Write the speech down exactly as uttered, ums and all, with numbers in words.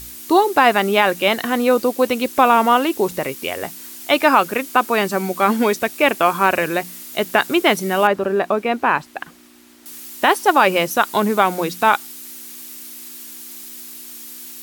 Tuon päivän jälkeen hän joutuu kuitenkin palaamaan likusteritielle, eikä Hagrid tapojensa mukaan muista kertoa Harrylle, että miten sinne laiturille oikein päästään. Tässä vaiheessa on hyvä muistaa,